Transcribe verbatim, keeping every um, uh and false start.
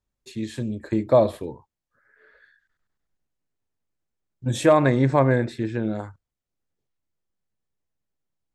提示你可以告诉我。你需要哪一方面的提示呢？